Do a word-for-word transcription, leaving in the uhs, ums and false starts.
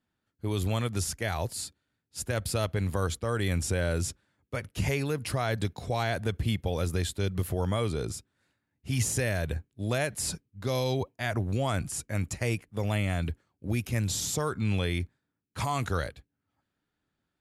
who was one of the scouts, steps up in verse thirty and says, "But Caleb tried to quiet the people as they stood before Moses. He said, 'Let's go at once and take the land. We can certainly conquer it.'"